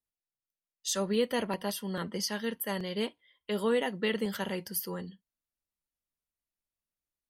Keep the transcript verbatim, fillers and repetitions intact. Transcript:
Sobietar Batasuna desagertzean ere, egoerak berdin jarraitu zuen.